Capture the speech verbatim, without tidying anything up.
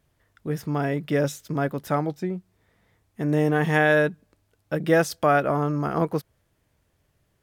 with my guest, Michael Tumblety. And then I had a guest spot on my uncle's